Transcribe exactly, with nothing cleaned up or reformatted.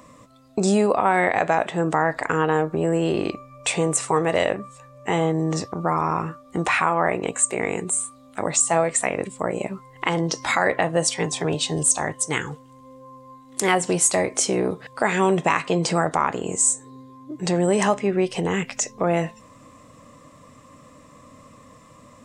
You are about to embark on a really transformative and raw, empowering experience that we're so excited for you. And part of this transformation starts now. As we start to ground back into our bodies, to really help you reconnect with